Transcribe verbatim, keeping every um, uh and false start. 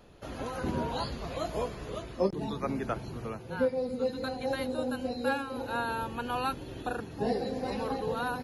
Tuntutan kita sebetulnya. Nah, tuntutan kita itu tentang uh, menolak Perpu nomor dua